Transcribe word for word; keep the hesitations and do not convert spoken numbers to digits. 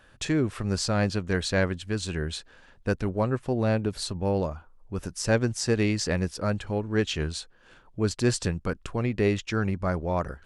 Two, from the signs of their savage visitors, that the wonderful land of Cibola, with its seven cities and its untold riches, was distant but twenty days' journey by water.